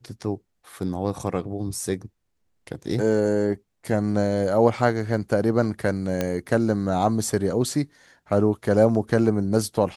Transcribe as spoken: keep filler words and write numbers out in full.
خطته في ان هو يخرج ابوه من السجن كانت ايه؟ آه، كان آه، اول حاجه كان تقريبا كان آه، كلم عم سرياوسي. حلو الكلام، وكلم الناس بتوع